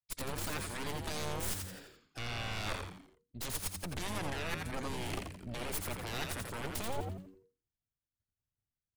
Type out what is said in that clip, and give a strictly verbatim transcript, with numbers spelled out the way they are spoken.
still stuff, reading things. Uh, just being a nerd really made us prepare for quarantine.